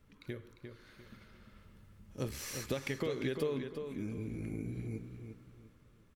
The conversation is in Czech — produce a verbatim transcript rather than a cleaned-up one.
Jo, jo, jo. Tak jako je to, je to